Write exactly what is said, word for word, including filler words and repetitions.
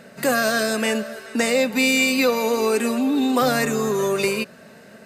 കമൻ നബിയോരും മരുളി